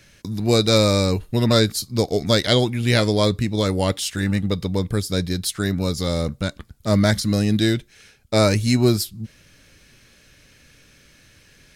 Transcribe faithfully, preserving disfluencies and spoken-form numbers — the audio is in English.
What uh one of my the like I don't usually have a lot of people I watch streaming, but the one person I did stream was uh, uh Maximilian dude. Uh he was